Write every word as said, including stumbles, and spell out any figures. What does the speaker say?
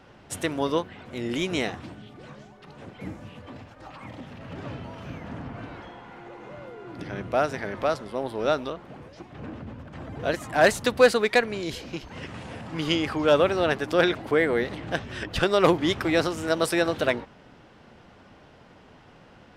este modo en línea. Déjame en paz, déjame en paz, nos vamos volando. A ver, a ver si tú puedes ubicar mi mi jugador durante todo el juego, eh. Yo no lo ubico, yo nada más estoy dando tranquilo.